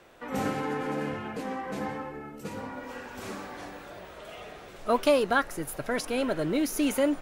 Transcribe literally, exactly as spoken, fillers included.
Okay, Bucks, it's the first game of the new season.